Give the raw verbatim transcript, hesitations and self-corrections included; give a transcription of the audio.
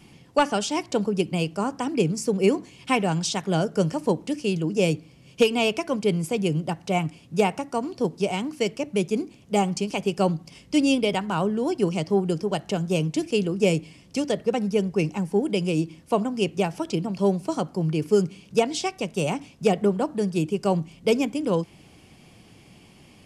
Qua khảo sát, trong khu vực này có tám điểm xung yếu, hai đoạn sạt lở cần khắc phục trước khi lũ về. Hiện nay, các công trình xây dựng đập tràn và các cống thuộc dự án W K B chín đang triển khai thi công. Tuy nhiên, để đảm bảo lúa vụ hè thu được thu hoạch trọn vẹn trước khi lũ về, Chủ tịch Ủy ban nhân dân huyện An Phú đề nghị Phòng Nông nghiệp và Phát triển nông thôn phối hợp cùng địa phương giám sát chặt chẽ và đôn đốc đơn vị thi công để nhanh tiến độ.